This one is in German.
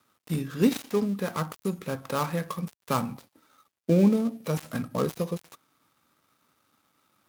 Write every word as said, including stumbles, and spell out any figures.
Die Richtung der Achse bleibt daher konstant, ohne dass ein äußeres